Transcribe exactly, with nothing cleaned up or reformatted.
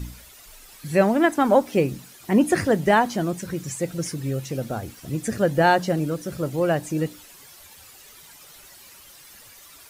ואומרים לעצמם, אוקיי, אני צריך לדעת שאני לא צריך להתעסק בסוגיות של הבית. אני צריך לדעת שאני לא צריך לבוא להציל את